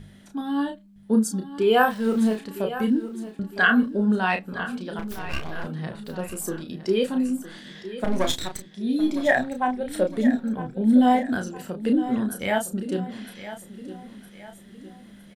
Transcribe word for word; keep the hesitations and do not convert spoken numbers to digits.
mal uns mit der Hirnhälfte verbinden und dann umleiten auf die rationale Hirnhälfte. Das ist so die Idee von, diesem, von dieser Strategie, die hier angewandt wird, verbinden und umleiten. Also wir verbinden uns erst mit dem